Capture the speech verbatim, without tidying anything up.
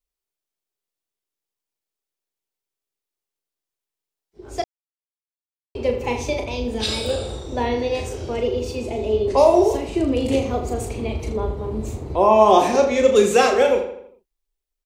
So, depression, anxiety, loneliness, body issues, and eating. Oh! Social media helps us connect to loved ones. Oh, how beautiful is that, Randall?